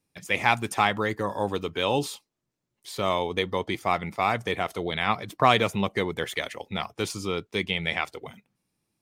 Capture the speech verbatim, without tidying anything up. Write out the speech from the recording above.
as they have the tiebreaker over the Bills. So they'd both be five and five. They'd have to win out. It probably doesn't look good with their schedule. No, this is a the game they have to win.